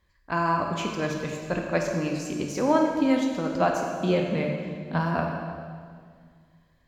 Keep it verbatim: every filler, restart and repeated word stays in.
А, учитывая, что ещё сорок восьмые в селезенке, что двадцать первые, а